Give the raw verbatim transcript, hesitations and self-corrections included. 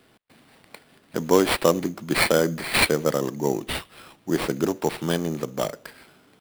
A boy standing beside several goats, with a group of men in the back.